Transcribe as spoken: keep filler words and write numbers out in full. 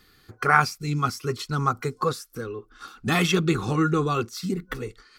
krásnýma slečnama ke kostelu. Ne, že bych holdoval církvi,